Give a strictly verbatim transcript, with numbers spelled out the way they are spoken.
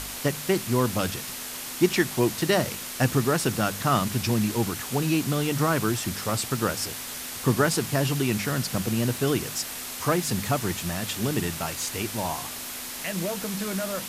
that fit your budget. Get your quote today at Progressive dot com to join the over twenty-eight million drivers who trust Progressive. Progressive Casualty Insurance Company and Affiliates. Price and coverage match limited by state law. And welcome to another